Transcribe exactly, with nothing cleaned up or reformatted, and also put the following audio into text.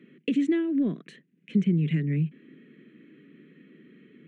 It is now what? Continued Henry.